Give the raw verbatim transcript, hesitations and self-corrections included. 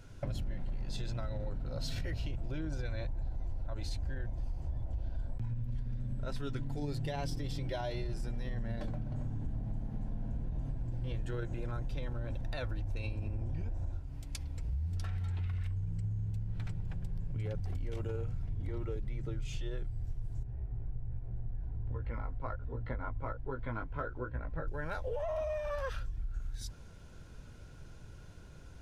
A spare key. It's just not gonna work without a spare key. Losing it, I'll be screwed. That's where the coolest gas station guy is in there, man. He enjoyed being on camera and everything. We got the Yoda Yoda dealership. Where can I park? Where can I park? Where can I park? Where can I park? Where can I? Whoa!